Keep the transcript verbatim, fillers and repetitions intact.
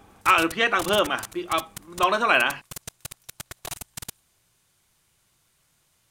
อ่ะเดี๋ยวพี่ให้ตังค์เพิ่มอ่ะพี่เอาน้องได้เท่าไหร่นะ